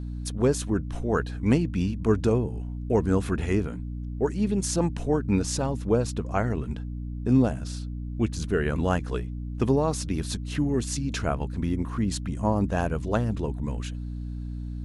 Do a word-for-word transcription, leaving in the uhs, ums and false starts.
Its westward port may be Bordeaux or Milford Haven, or even some port in the southwest of Ireland, unless, which is very unlikely, the velocity of secure sea travel can be increased beyond that of land locomotion.